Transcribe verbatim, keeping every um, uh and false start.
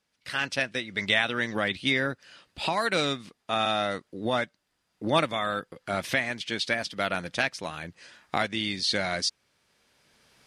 content that you've been gathering right here. Part of uh, what one of our uh, fans just asked about on the text line are these uh,